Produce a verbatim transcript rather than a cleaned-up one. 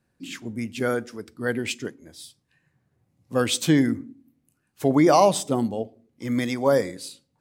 will be judged with greater strictness. Verse two, for we all stumble in many ways.